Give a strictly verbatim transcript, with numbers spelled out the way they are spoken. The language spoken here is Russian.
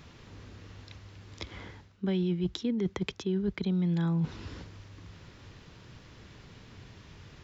боевики детективы криминал